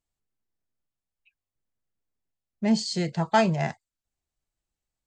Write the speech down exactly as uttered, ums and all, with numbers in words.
メッシ高いね。